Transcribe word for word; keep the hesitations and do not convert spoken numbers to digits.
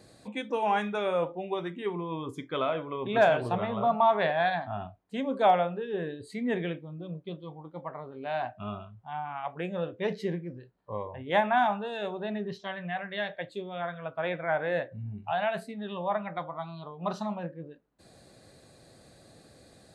முக்கியத்துவம் வாய்ந்த பூங்கோதைக்கு இவ்வளவு சிக்கலா இவ்வளவு இல்ல சமீபமாவே திமுகவில் வந்து சீனியர்களுக்கு வந்து முக்கியத்துவம் கொடுக்கப்படுறது இல்லை அப்படிங்கிற ஒரு பேச்சு இருக்குது. ஏன்னா வந்து உதயநிதி ஸ்டாலின் நேரடியா கட்சி விவகாரங்களை தலையிடுறாரு, அதனால சீனியர்கள் ஓரம் கட்டப்படுறாங்கிற விமர்சனம் இருக்குது.